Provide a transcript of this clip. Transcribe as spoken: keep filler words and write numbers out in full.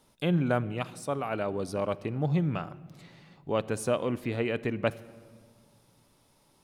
إن لم يحصل على وزارة مهمة. وتساؤل في هيئة البث